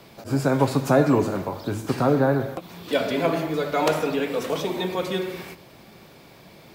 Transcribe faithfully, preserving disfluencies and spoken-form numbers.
Das ist einfach so zeitlos einfach. Das ist total geil. Ja, den habe ich, wie gesagt, damals dann direkt aus Washington importiert.